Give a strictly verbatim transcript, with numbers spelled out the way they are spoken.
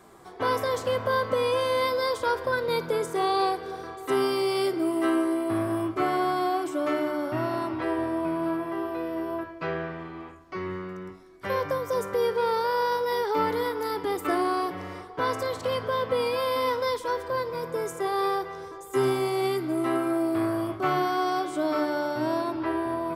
Пасочки побили, що вклонитися Сину Божому. Разом заспівали гори небеса, пасочки побили, що вклонитися Сину Божому.